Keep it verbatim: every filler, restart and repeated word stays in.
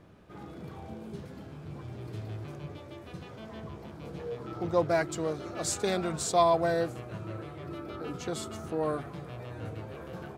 We'll go back to a, a standard saw wave, and just for